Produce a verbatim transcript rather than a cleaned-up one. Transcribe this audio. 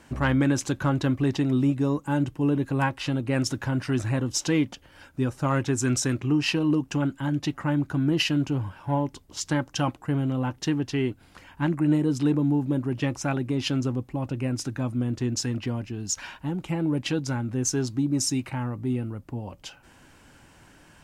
Prime Minister contemplating legal and political action against the country's head of state. The authorities in Saint Lucia look to an anti-crime commission to halt stepped-up criminal activity. And Grenada's Labour Movement rejects allegations of a plot against the government in Saint George's. I'm Ken Richards and this is B B C Caribbean Report.